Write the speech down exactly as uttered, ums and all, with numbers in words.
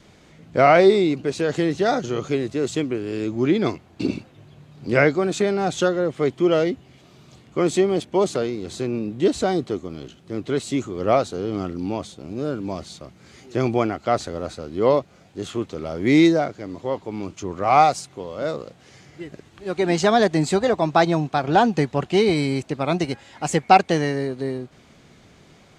Ahí empecé a jinetear, yo jineteo siempre de gurino. Y ahí conocí una chácara de factura ahí. Conocí a mi esposa ahí, hace diez años estoy con ella. Tengo tres hijos, gracias a Dios, una hermosa, una hermosa. Tengo buena casa, gracias a Dios. Disfruto la vida, que mejor como un churrasco. ¿eh? Lo que me llama la atención es que lo acompaña un parlante. ¿Por qué este parlante que hace parte de...? de...